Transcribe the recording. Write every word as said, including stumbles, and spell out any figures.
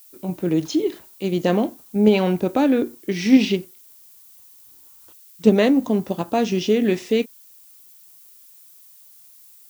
On peut le dire, évidemment, mais on ne peut pas le juger. De même qu'on ne pourra pas juger le fait